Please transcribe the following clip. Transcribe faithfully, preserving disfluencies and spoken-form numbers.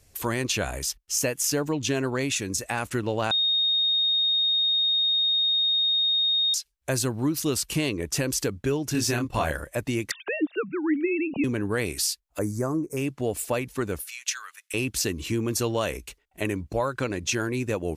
franchise set several generations after the last. As a ruthless king attempts to build his empire at the expense of the remaining human race, a young ape will fight for the future of apes and humans alike and embark on a journey that will